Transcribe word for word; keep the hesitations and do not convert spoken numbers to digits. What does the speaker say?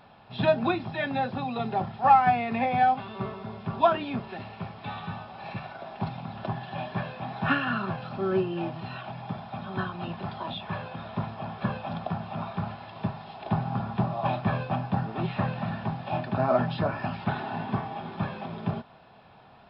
Should we send this hooligan to fry in hell? What do you think? Oh, please. Allow me the pleasure. Uh, think about our child.